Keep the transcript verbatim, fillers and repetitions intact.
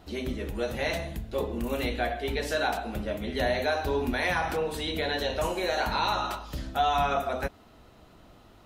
की जरूरत है, तो उन्होंने कहा ठीक है सर आपको मंजा मिल जाएगा। तो मैं आप लोगों से ये कहना चाहता हूँ कि अगर आप आ, पता